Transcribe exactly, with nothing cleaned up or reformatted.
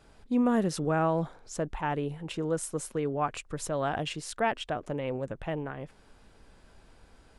"You might as well," said Patty, and she listlessly watched Priscilla as she scratched out the name with a penknife.